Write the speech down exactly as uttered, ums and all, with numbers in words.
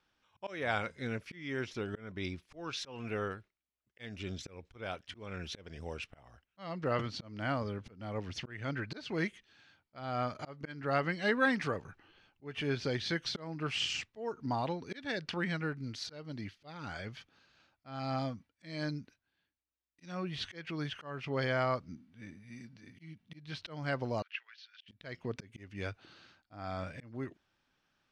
Oh yeah, in a few years there are going to be four-cylinder engines that'll put out two hundred seventy horsepower. Well, I'm driving some now that are putting out over three hundred. This week, uh, I've been driving a Range Rover, which is a six-cylinder sport model. It had three hundred seventy-five, um, and you know, you schedule these cars way out, and you, you, you just don't have a lot of choices. You take what they give you, uh, and we